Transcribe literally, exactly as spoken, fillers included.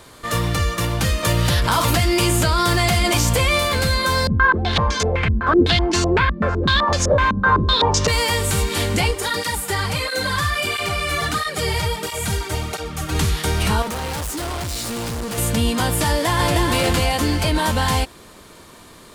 Auch wenn die Sonne nicht immer und wenn du manchmal bist, denk dran, dass da immer jemand ist. Cowboy aus Lot, du bist niemals allein, wir werden immer bei